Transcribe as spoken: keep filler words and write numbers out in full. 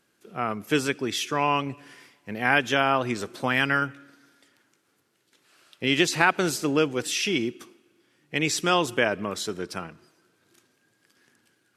um, physically strong and agile. He's a planner. And he just happens to live with sheep, and he smells bad most of the time.